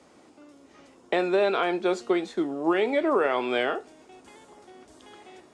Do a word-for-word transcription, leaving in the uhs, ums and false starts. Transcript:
And then I'm just going to ring it around there.